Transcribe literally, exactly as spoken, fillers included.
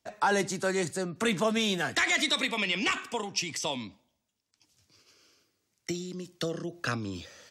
Ale ti to nechcem pripomínať. Tak ja ti to pripomeniem. Nadporučík som. Týmito rukami